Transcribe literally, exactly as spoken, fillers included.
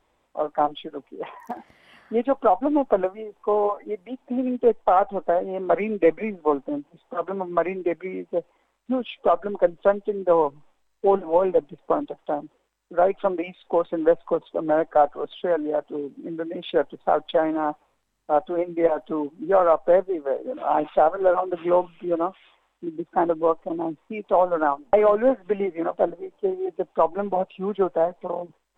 और काम शुरू किया। ये जो प्रॉब्लम है पल्लवी, इसको ये डीप क्लीनिंग तो एक पार्ट होता है, ये मरीन डेब्रीज बोलते हैं। This problem of marine debris is a huge problem confronting the whole world at this point of time, right from the east coast and west coast of America to Australia to Indonesia to South China uh, to India to Europe, everywhere. You know, I travel around the globe, you know, with this kind of work, and I see it all around. I always believe, you know, Pallavi, कि ये जब problem बहुत huge होता है तो